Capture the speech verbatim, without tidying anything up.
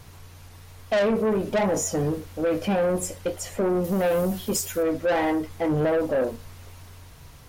Avery Dennison retains its full name, history, brand, and logo.